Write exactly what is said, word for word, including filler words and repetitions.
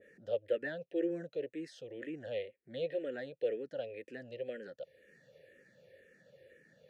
धबधब्यांक पुरवण करपी सुरुली न्हंय मेघमलाई पर्वतरांगेंतल्यान निर्माण जाता.